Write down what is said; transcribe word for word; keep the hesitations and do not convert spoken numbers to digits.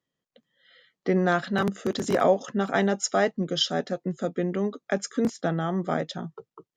Den Nachnamen führte sie auch nach einer zweiten gescheiterten Verbindung als Künstlernamen weiter.